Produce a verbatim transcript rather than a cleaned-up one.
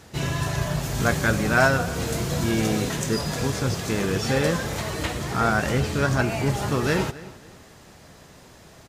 la calidad y de pupusas que desee. Uh, esto es al gusto de él.